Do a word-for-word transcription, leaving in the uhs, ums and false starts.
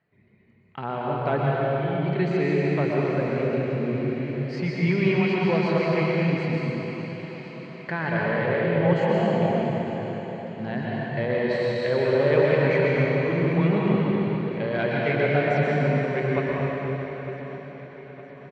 A vontade de crescer, de fazer diferente, se viu em uma situação em que ele disse, cara, é o nosso nome, né? É, é o Léo que está chamando, por enquanto, é, a gente ainda está nesse momento.